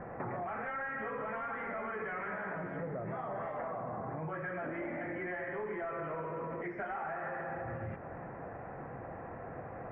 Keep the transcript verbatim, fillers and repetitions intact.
एक सलाह है